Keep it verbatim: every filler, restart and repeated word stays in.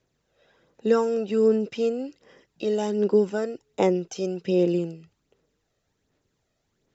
Leong Yoon Pin Elangovan and Tin Pei Ling